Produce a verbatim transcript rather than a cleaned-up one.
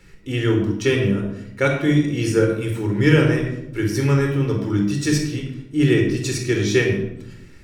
или обучения, както и за информиране при взимането на политически или етически решения.